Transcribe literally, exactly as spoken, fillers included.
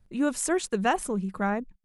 "You have searched the vessel," he cried.